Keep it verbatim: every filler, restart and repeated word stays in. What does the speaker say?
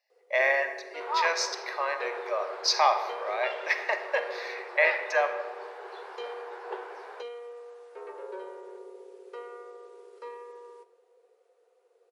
and it just kind of got tough, right? and um,